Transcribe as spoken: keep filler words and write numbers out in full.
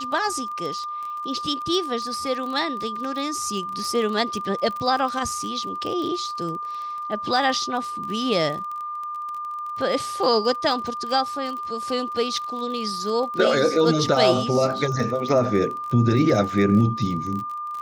básicas, instintivas do ser humano, da ignorância do ser humano, tipo apelar ao racismo, que é isto? Apelar à xenofobia. Fogo, então Portugal foi um, foi um país que colonizou Não, países, ele não outros está a países. apelar, quer dizer, vamos lá ver. Poderia haver motivo